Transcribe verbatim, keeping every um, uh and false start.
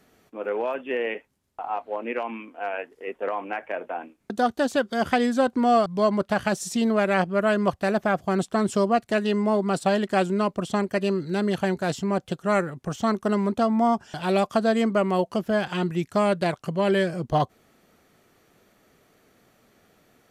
رواج افغانی را احترام نکردن. دکتر صاحب خلیلزاد، ما با متخصصین و رهبران مختلف افغانستان صحبت کردیم. ما مسائلی که از اونا پرسان کردیم نمیخوایم که از شما تکرار پرسان کنم، منتها ما علاقه داریم به موقف امریکا در قبال پاکستان.